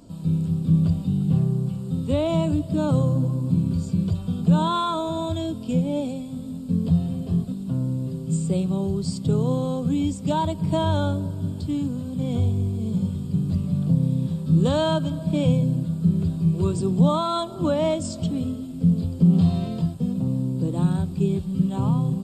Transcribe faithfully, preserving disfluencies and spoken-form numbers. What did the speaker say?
There it goes, gone again. Same old story's gotta come to an end. Loving him was a one-way street, but I'm getting off.